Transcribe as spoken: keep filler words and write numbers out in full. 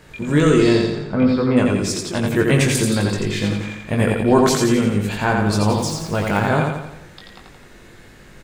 really in. I mean, for me at least. And if you're interested in meditation and it works for you and you've had results like I have,